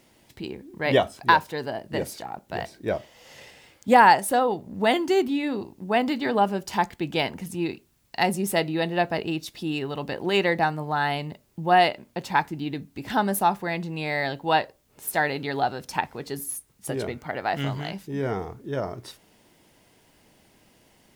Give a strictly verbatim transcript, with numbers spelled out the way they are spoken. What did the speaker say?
P, right? Yes. After yes. the this yes. job, but yes. yeah, yeah. So when did you when did your love of tech begin? Because you, as you said, you ended up at H P a little bit later down the line. What attracted you to become a software engineer? Like, what started your love of tech, which is such yeah. a big part of iPhone mm-hmm. life? Yeah, yeah. It's